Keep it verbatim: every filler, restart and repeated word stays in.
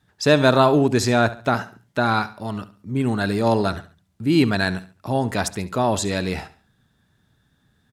Sen verran uutisia, että tämä on minun eli Jollen viimeinen Honcastin kausi, eli